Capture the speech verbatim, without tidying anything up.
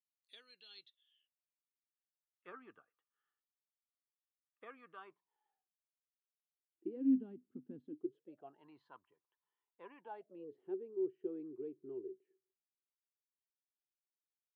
Erudite. Erudite. Erudite. The erudite professor could speak on any subject. Erudite means having or showing great knowledge.